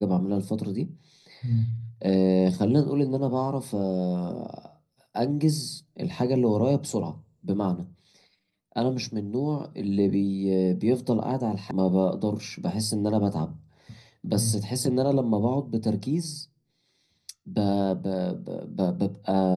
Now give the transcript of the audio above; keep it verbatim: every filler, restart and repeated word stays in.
حاجة بعملها الفترة دي. مم. آه خلينا نقول ان انا بعرف آه انجز الحاجة اللي ورايا بسرعة. بمعنى، انا مش من النوع اللي بي بيفضل قاعد على الحاجة، ما بقدرش، بحس ان انا بتعب. بس مم. تحس ان انا لما بقعد بتركيز ب ب ب ب ببقى